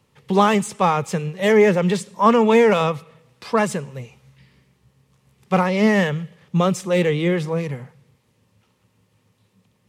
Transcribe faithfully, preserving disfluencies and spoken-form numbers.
blind spots and areas I'm just unaware of presently. But I am months later, years later.